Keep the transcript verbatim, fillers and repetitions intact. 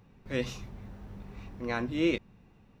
เฮ้ยงานพี่